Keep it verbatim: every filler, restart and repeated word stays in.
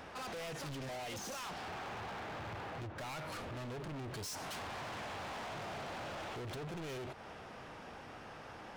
Perto demais. Lukaku mandou pro Lucas. Cortou primeiro.